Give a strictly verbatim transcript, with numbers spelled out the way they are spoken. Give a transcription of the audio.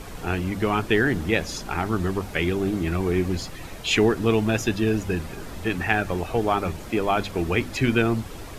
Uh, you go out there, and yes, I remember failing. You know, it was short little messages that didn't have a whole lot of theological weight to them.